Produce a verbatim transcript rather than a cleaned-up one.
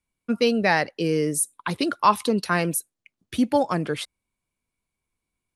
something that is, I think oftentimes people understand